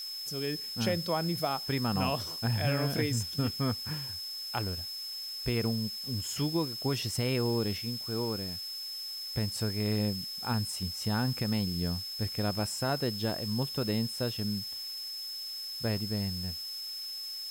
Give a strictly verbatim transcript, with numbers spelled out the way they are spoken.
che cento ah, anni fa prima no, no erano freschi. Allora, per un, un sugo che cuoce sei ore, cinque ore, penso che anzi sia anche meglio, perché la passata è già è molto densa, c'è, beh dipende,